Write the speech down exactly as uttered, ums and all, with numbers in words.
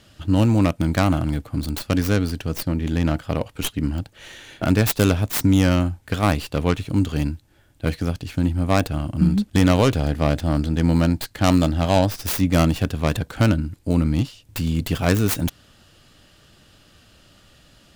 nach neun Monaten in Ghana angekommen sind. Das war dieselbe Situation, die Lena gerade auch beschrieben hat. An der Stelle hat es mir gereicht, da wollte ich umdrehen. Da habe ich gesagt, ich will nicht mehr weiter. Und mhm. Lena wollte halt weiter. Und in dem Moment kam dann heraus, dass sie gar nicht hätte weiter können ohne mich. Die, die Reise ist entstanden.